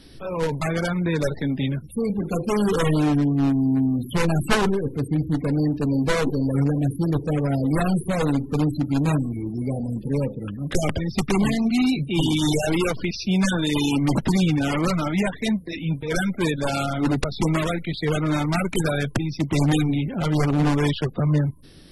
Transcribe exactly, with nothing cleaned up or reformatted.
más grande de la Argentina. Sí, porque aquí en zona sur, específicamente en el Doc, en la Villa Maciel estaba Alianza y Príncipe Mangui, digamos, entre otros, ¿no? Claro, Príncipe Mangui, y había oficina de Mestrina. Bueno, había gente integrante de la agrupación naval que llegaron al mar, que era de Príncipe Mangui, había algunos de ellos también.